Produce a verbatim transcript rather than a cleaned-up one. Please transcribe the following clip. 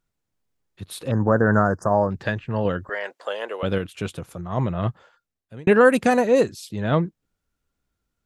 It's and whether or not it's all intentional or grand planned or whether it's just a phenomena. I mean, it already kind of is, you know.